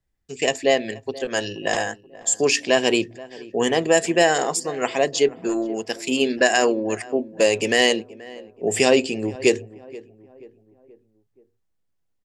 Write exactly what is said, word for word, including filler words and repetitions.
في افلام من كتر ما الصخور شكلها غريب. وهناك بقى في بقى اصلا رحلات جيب وتخييم بقى وركوب جمال، وفي هايكنج وكده.